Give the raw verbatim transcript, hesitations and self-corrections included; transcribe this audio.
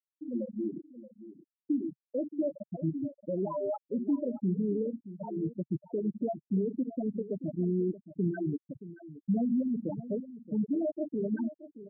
El agua es imprescindible para la subsistencia y es urgente que se termine finalmente. Muy bien, entonces, ¿en qué otro problema